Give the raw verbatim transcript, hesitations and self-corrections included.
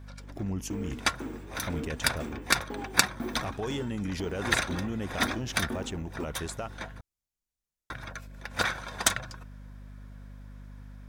Cu mulțumiri. Am încheiat citatul. Apoi el ne îngrijorează spunându-ne că atunci când facem lucrul acesta,